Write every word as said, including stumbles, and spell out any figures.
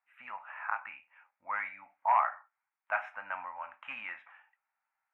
feel happy where you are. That's the number one key, is